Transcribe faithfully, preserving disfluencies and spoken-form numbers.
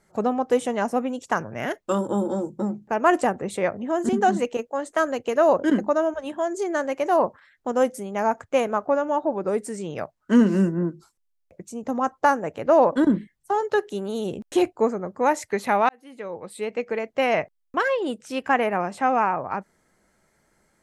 子供と一緒に遊びに来たのね。うんうんうんうん。だからまるちゃんと一緒よ。日本人同士で結婚したんだけど、うん、で子供も日本人なんだけど、もうドイツに長くて、まあ子供はほぼドイツ人よ。うんうんうん。うちに泊まったんだけど、うん、その時に結構その詳しくシャワー事情を教えてくれて、毎日彼らはシャワーを浴